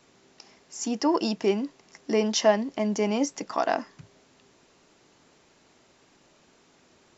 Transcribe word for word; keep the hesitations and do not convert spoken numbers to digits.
Sitoh Yih Pin Lin Chen and Denis D'Cotta